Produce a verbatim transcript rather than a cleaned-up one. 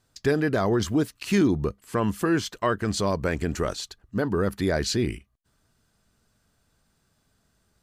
Extended hours with Cube from First Arkansas Bank and Trust. Member F D I C.